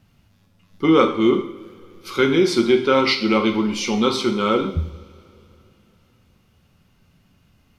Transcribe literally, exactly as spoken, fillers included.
Peu à peu, Freinet se détache de la Révolution nationale